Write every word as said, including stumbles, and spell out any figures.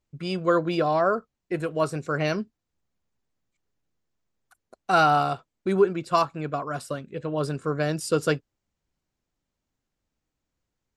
be where we are if it wasn't for him. Uh, we wouldn't be talking about wrestling if it wasn't for Vince. So it's like,